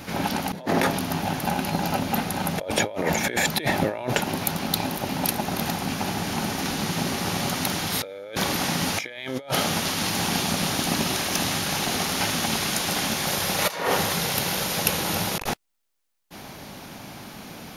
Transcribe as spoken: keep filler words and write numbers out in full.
about two hundred fifty around. Third chamber.